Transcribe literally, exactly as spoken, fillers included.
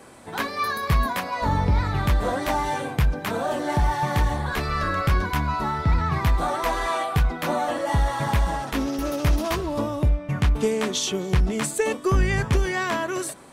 Kesho ni siku yetu ya harusi.